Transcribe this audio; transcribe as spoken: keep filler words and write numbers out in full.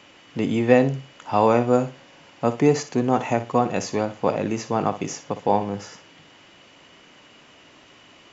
The event, however, appears to not have gone as well for at least one of its performers.